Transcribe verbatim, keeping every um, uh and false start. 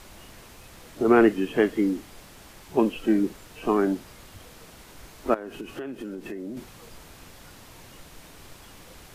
the manager says he wants to sign players to strengthen the team.